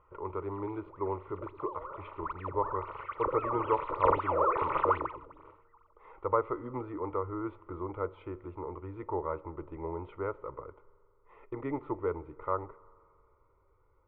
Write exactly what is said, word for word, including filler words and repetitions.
unter dem Mindestlohn für bis zu achtzig Stunden die Woche und verdienen doch kaum genug zum Überleben. Dabei verüben sie unter höchst gesundheitsschädlichen und risikoreichen Bedingungen Schwerstarbeit. Im Gegenzug werden sie krank,